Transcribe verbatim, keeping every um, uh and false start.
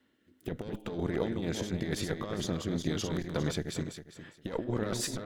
ja polttouhri omien syntiesi ja kansan syntien sovittamiseksi, ja uhraa sinä